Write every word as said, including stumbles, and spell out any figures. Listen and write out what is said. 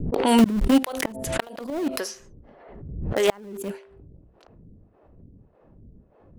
un, un podcast, se me antojó y pues, pues ya lo hice.